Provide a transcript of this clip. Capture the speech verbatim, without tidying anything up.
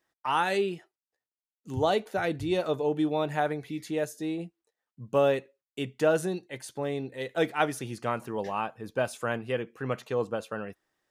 I like the idea of Obi-Wan having P T S D, but it doesn't explain, like, obviously he's gone through a lot. His best friend, he had to pretty much kill his best friend. Right?